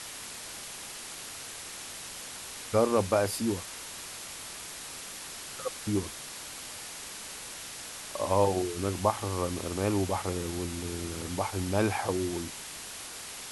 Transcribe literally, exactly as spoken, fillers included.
جرب بقى سيوه. جرب سيوه. اه، وهناك بحر رمال وبحر والبحر الملح